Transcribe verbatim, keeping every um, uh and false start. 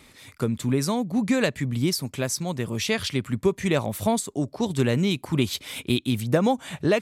Comme tous les ans, Google a publié son classement des recherches les plus populaires en France au cours de l'année écoulée. Et évidemment, la